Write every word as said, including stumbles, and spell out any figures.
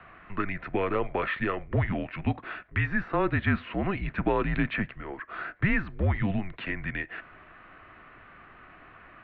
itibaren başlayan bu yolculuk bizi sadece sonu itibariyle çekmiyor. Biz bu yolun kendini